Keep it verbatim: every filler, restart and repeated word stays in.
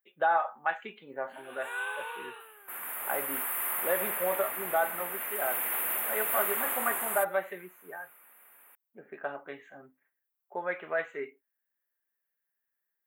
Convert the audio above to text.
tem que dar mais que quinze a soma das coisas. Aí diz, leva em conta um dado não viciado. Aí eu fazia, mas como é que um dado vai ser viciado? Eu ficava pensando, como é que vai ser?